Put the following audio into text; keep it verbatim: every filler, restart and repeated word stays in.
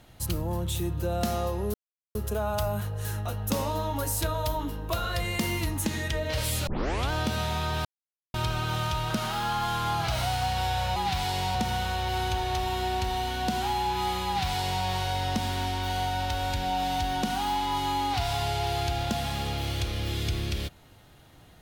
С ночи до утра о том о сём по интересам.